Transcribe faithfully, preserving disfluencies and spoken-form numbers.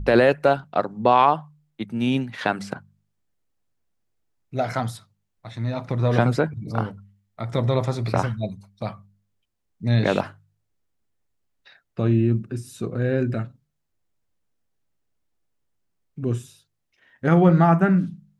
تلاتة أربعة اتنين خمسة. لا خمسة، عشان هي أكتر دولة فازت. خمسة صح. اه، أكتر دولة فازت بكأس صح العالم، صح. ماشي. جدع. طيب السؤال ده، بص، إيه هو المعدن